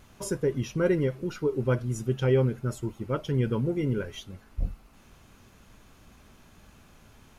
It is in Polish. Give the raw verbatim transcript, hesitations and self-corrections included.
Głosy te i szmery nie uszły uwagi zwyczajonych nasłuchiwaczy niedomówień leśnych.